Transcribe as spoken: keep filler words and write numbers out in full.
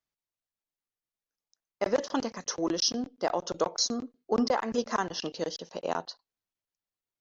Er wird von der katholischen, der orthodoxen und der anglikanischen Kirche verehrt.